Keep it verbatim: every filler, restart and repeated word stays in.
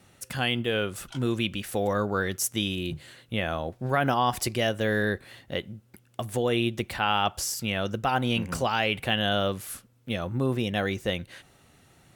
kind of movie before, where it's the, you know, run off together, uh, avoid the cops, you know, the Bonnie and mm-hmm. Clyde kind of, you know, movie and everything.